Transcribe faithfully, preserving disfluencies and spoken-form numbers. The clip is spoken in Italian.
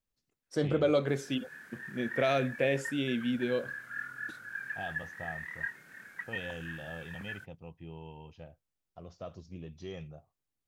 Sempre Sì, bello aggressivo, tra i testi e i video. è abbastanza. Poi è il- in America è proprio, cioè, ha lo status di leggenda.